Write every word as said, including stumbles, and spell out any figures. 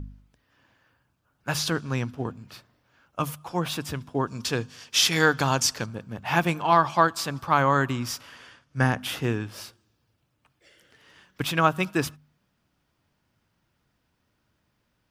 That's certainly important. Of course it's important to share God's commitment, having our hearts and priorities match His. But you know, I think this